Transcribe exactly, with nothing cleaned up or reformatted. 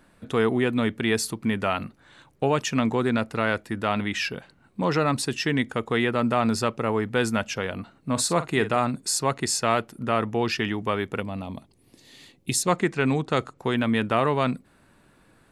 To je ujedno i prijestupni dan. Ova će nam godina trajati dan više. Možda nam se čini kako je jedan dan zapravo i beznačajan, no svaki je dan, svaki sat dar Božje ljubavi prema nama. I svaki trenutak koji nam je darovan